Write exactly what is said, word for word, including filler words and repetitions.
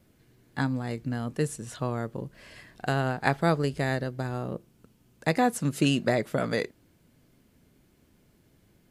I'm like, no, this is horrible. Uh, I probably got about, I got some feedback from it.